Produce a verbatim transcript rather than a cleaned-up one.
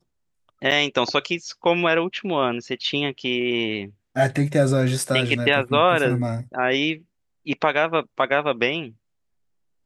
É, então, só que isso, como era o último ano, você tinha que Ah, tem que ter as horas de tem estágio, que né, ter pra, as pra horas, formar. aí e pagava pagava bem.